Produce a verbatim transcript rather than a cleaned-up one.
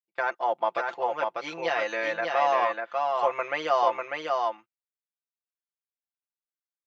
การออกมาประท้วงแบบยิ่งใหญ่เลยแล้วก็คนมันไม่ยอมมันไม่ยอม